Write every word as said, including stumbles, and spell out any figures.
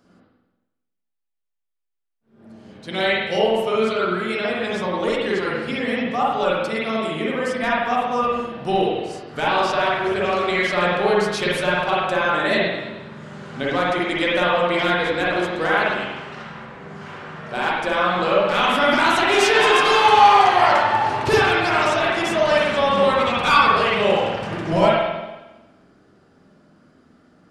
Tonight, old foes are reunited as the Lakers are here in Buffalo to take on the University at Buffalo Bulls. Valsack with it on the near side boards, chips that puck down and in. Neglecting to get that one behind his net was Bradley. Back down low, down from Valsack, he shoots and scores! Kevin Valsack gets the Lakers on board with a power play goal. What?